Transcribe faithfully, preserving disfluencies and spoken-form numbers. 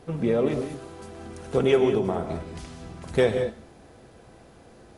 Bijeli? To nije vudu magija. Ok?